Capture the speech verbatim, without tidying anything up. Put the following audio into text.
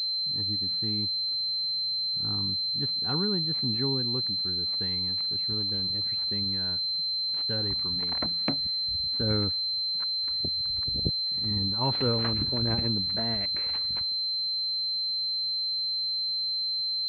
as you can see. Um, just I really just enjoyed looking through this thing. It's, it's really been an interesting uh, study for me. So, and also I want to point out in the back,